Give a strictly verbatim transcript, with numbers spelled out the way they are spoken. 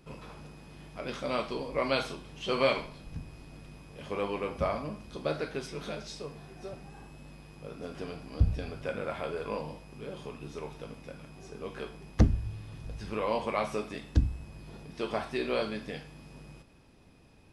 אני חנה אותו, רמס אותו, שבר אותו. יכול לבוא להם טענות, קבלת כסלך, אצטור, זהו. אתה נותן מתנה לחברו, הוא לא יכול לזרוק את המתנה, זה לא כבוד. תפרעו אוכל עשתי, תוכחתי לו אביתי.